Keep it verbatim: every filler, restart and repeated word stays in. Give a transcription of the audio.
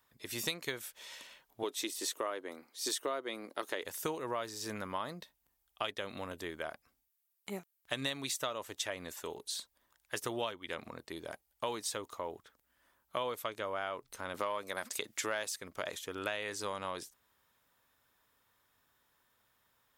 If you think of what she's describing, she's describing, okay, a thought arises in the mind. I don't want to do that. Yeah. And then we start off a chain of thoughts as to why we don't want to do that. Oh, it's so cold. Oh, if I go out, kind of, oh, I'm going to have to get dressed, going to put extra layers on. I was...